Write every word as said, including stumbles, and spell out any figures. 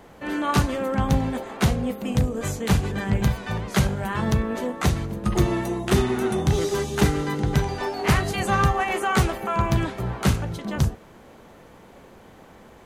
On your own, and you feel the city life surround you. And she's always on the phone, but you just